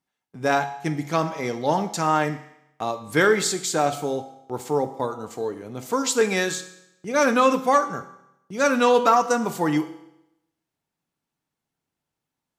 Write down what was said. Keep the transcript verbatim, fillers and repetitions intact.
that can become a long-time, uh, very successful referral partner for you. And the first thing is, you got to know the partner. You got to know about them before you